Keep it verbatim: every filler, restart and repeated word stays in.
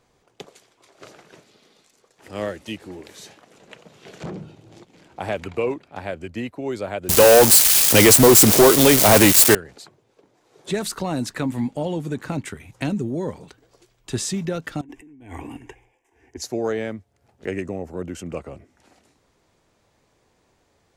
All right, decoys. I have the boat, I have the decoys, I have the dog, and I guess most importantly, I have the experience. Jeff's clients come from all over the country and the world to see duck hunt in Maryland. It's four A M I gotta get going if we're gonna do some duck hunting.